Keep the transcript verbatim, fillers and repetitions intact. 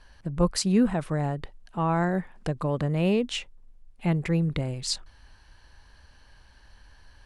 The books you have read are The Golden Age and Dream Days.